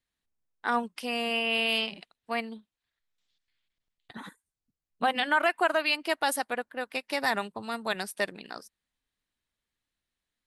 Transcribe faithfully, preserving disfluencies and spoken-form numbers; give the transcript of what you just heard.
Aunque, bueno, bueno, no recuerdo bien qué pasa, pero creo que quedaron como en buenos términos.